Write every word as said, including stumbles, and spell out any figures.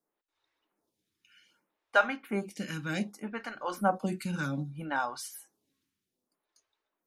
Damit wirkte er weit über den Osnabrücker Raum hinaus.